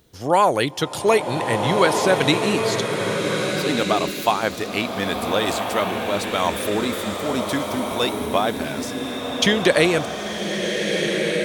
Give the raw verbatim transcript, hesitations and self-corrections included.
Raleigh to Clayton and U S seventy East. Seeing about a five to eight minute delay as you travel westbound forty from forty-two through Clayton bypass. Tune to A M